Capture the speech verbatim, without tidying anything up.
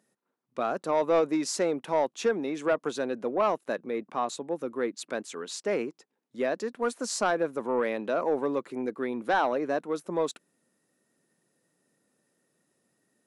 But although these same tall chimneys represented the wealth that made possible the great Spencer estate, yet it was the side of the veranda overlooking the Green Valley that was the most